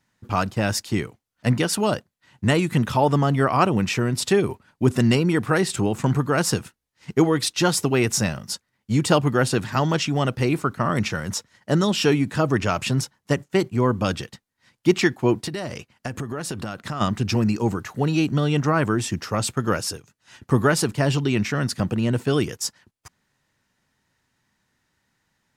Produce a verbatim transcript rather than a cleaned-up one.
podcast queue. And guess what? Now you can call them on your auto insurance too with the Name Your Price tool from Progressive. It works just the way it sounds. You tell Progressive how much you want to pay for car insurance, and they'll show you coverage options that fit your budget. Get your quote today at Progressive dot com to join the over twenty-eight million drivers who trust Progressive. Progressive Casualty Insurance Company and Affiliates.